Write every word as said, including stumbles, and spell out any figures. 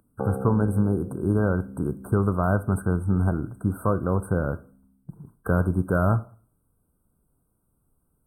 Pas på med det sådan et, ikke at kill the vibe, man skal sådan have, give folk lov til at gøre det, de gør.